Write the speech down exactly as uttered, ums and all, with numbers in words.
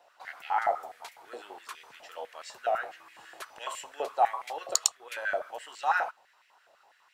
água, alguma coisa, eu resolvi tirar a opacidade. Posso botar uma outra, é, posso usar